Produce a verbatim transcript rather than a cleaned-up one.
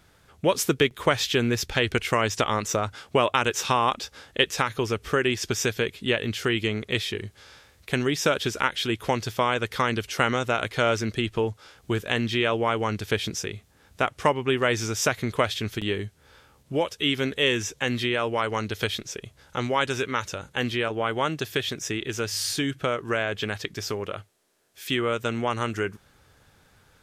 What's the big question this paper tries to answer? Well, at its heart, it tackles a pretty specific yet intriguing issue. Can researchers actually quantify the kind of tremor that occurs in people with N G L Y one deficiency? That probably raises a second question for you. What even is N G L Y one deficiency? And why does it matter? N G L Y one deficiency is a super rare genetic disorder. Fewer than one hundred.